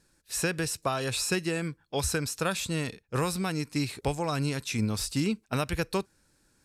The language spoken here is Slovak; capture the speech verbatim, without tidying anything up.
v sebe spájaš sedem, osem strašne rozmanitých povolaní a činností a napríklad to